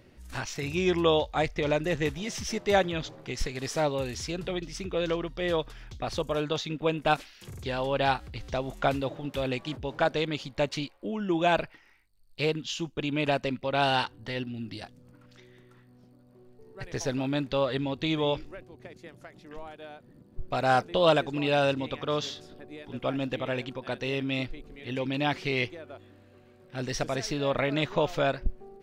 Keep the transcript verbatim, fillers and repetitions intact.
a seguirlo a este holandés de diecisiete años, que es egresado de ciento veinticinco del europeo, pasó por el doscientos cincuenta, que ahora está buscando junto al equipo K T M Hitachi un lugar en su primera temporada del Mundial. Este es el momento emotivo para toda la comunidad del motocross, puntualmente para el equipo K T M, el homenaje al desaparecido René Hofer,